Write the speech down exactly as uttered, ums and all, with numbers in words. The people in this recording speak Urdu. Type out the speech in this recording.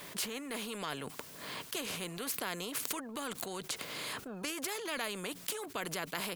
مجھے نہیں معلوم کہ ہندوستانی فٹ بال کوچ بیجا لڑائی میں کیوں پڑ جاتا ہے۔